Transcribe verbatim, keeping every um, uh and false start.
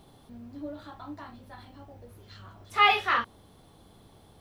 คุณลูกค้าต้องการที่จะให้ผ้าปูเป็นสีขาวใช่ค่ะ